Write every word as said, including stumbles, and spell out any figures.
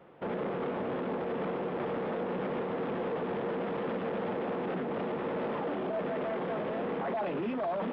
I got a Hilo.